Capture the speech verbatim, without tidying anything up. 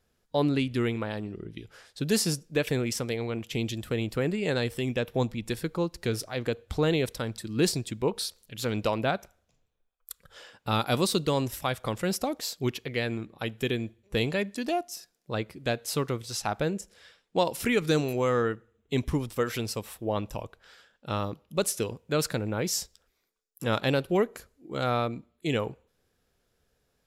only during my annual review. So this is definitely something I'm going to change in twenty twenty, and I think that won't be difficult because I've got plenty of time to listen to books. I just haven't done that. Uh, I've also done five conference talks, which again, I didn't think I'd do that. Like that sort of just happened. Well, three of them were improved versions of one talk. Uh, but still, that was kind of nice. Uh, and at work, um, you know,